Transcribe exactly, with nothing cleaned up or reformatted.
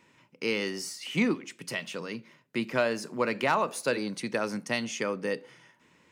is huge potentially, because what a Gallup study in two thousand ten showed that